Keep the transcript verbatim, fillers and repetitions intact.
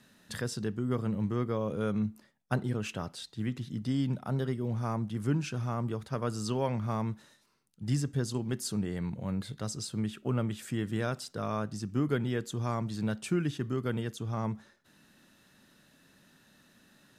Interesse der Bürgerinnen und Bürger ähm, an ihre Stadt, die wirklich Ideen, Anregungen haben, die Wünsche haben, die auch teilweise Sorgen haben, diese Person mitzunehmen. Und das ist für mich unheimlich viel wert, da diese Bürgernähe zu haben, diese natürliche Bürgernähe zu haben.